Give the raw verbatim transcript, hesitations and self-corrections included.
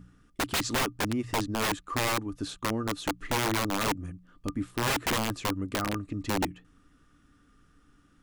He keeps up beneath his nose curled with the scorn of superior enlightenment, but before he could answer, McGowan continued.